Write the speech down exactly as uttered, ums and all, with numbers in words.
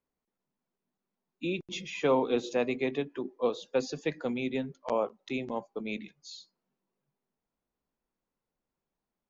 Each show is dedicated to a specific comedian or team of comedians.